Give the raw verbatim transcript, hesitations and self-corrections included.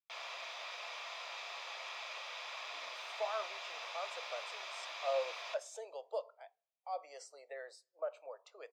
far-reaching consequences of a single book. Obviously, there's much more to it